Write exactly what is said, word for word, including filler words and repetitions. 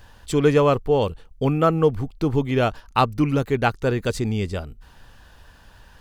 চলে যাওয়ার পর অন্যান্য ভুক্তভোগীরা আব্দুল্লাহকে ডাক্তারের কাছে নিয়ে যান।